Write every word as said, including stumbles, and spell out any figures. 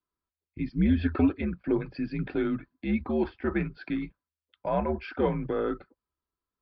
His musical influences include Igor Stravinsky, Arnold Schoenberg,